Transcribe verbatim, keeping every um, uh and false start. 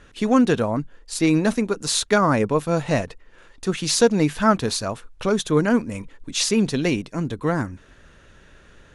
She wandered on, seeing nothing but the sky above her head, till she suddenly found herself close to an opening which seemed to lead underground.